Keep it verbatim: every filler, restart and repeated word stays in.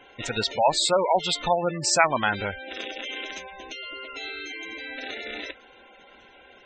for this boss, so I'll just call him Salamander.